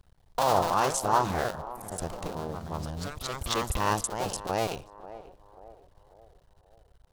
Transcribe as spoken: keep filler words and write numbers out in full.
Oh, I saw her, said the old woman. She passed this way.